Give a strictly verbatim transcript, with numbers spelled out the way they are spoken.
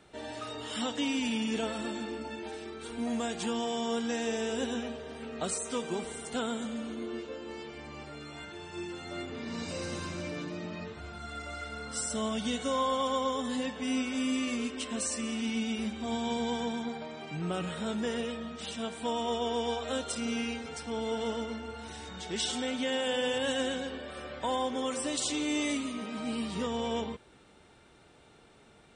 حقیرم تو مجاله از تو گفتن، سایگاه بی کسی ها مرهم شفاعتی تو، چشمه آمرزشی یا